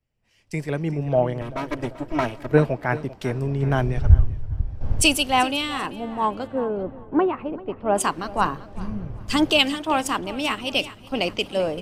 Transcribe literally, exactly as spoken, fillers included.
จริงๆแล้วมีมุมมองยังไงบ้างกับเด็กยุคใหม่กับเรื่องของการติดเกมนู่นนี่นั่นเนี่ยครับจริงๆแล้วเนี่ยมุมมองก็คือไม่อยากให้เด็กติดโทรศัพท์มากกว่าทั้งเกมทั้งโทรศัพท์เนี่ยไม่อยากให้เด็กคนไหนติดเลย